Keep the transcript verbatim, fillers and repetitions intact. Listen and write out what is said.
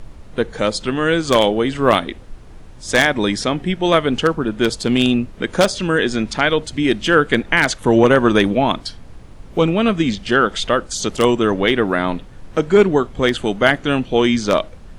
The customer is always right. Sadly, some people have interpreted this to mean the customer is entitled to be a jerk and ask for whatever they want. When one of these jerks starts to throw their weight around, a good workplace will back their employees up,